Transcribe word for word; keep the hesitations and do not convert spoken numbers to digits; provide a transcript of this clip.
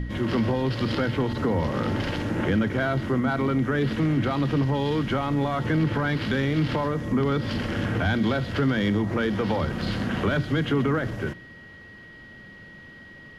To compose the special score. In the cast were Madeline Grayson, Jonathan Hull, John Larkin, Frank Dane, Forrest Lewis, and Les Tremaine, who played the voice. Les Mitchell directed.